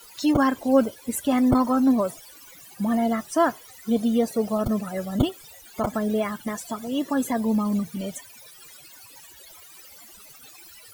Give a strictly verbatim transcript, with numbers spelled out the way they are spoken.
QR code scan नगर्नुहोस्। मलाई लाग्छ यदि यसो गर्नुभयो भने तपाईले आफ्ना सबै पैसा गुमाउनु हुनेछ।